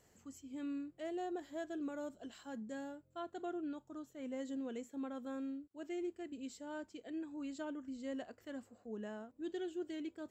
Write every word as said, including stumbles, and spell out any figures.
أنفسهم آلام هذا المرض الحادة، فاعتبروا النقرس علاجا وليس مرضا، وذلك بإشاعة أنه يجعل الرجال أكثر فحولة. يدرج ذلك